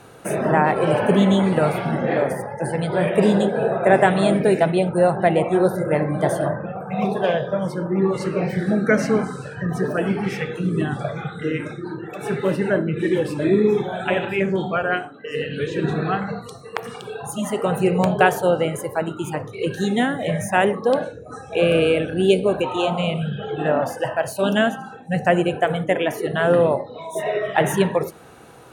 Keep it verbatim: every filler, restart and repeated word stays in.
la, el screening, los, los procedimientos de screening, tratamiento y también cuidados paliativos y rehabilitación. Ministra, estamos en vivo. Se confirmó un caso de encefalitis equina. Eh, ¿Qué se puede decir del Ministerio de Salud? ¿Hay riesgo para eh, los seres humanos? Sí, se confirmó un caso de encefalitis equina en Salto. Eh, el riesgo que tienen los, las personas no está directamente relacionado al cien por ciento